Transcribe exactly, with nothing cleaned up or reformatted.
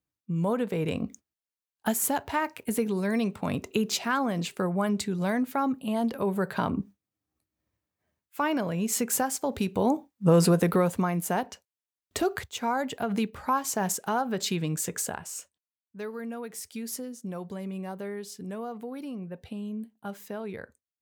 motivating. A setback is a learning point, a challenge for one to learn from and overcome. Finally, successful people, those with a growth mindset, took charge of the process of achieving success. There were no excuses, no blaming others, no avoiding the pain of failure.